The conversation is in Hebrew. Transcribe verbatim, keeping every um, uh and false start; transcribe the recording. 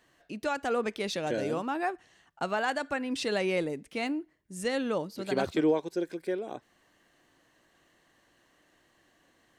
איתו אתה לא בקשר עד היום, אגב, אבל עד הפנים של הילד, כן? זה לא. כמעט כאילו רק רוצה לקלקלה.